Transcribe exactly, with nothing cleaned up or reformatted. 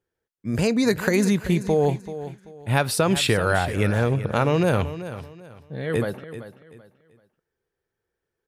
maybe the crazy people have some shit right, you know? I don't know. Everybody, everybody, everybody.